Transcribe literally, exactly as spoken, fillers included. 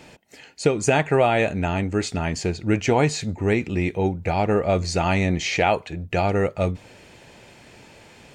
So Zechariah nine verse nine says, "Rejoice greatly, O daughter of Zion. Shout, daughter of..."